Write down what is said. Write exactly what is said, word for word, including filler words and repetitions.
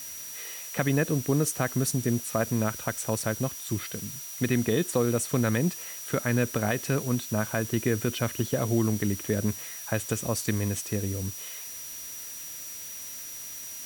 Kabinett und Bundestag müssen dem zweiten Nachtragshaushalt noch zustimmen. Mit dem Geld soll das Fundament für eine breite und nachhaltige wirtschaftliche Erholung gelegt werden, heißt es aus dem Ministerium.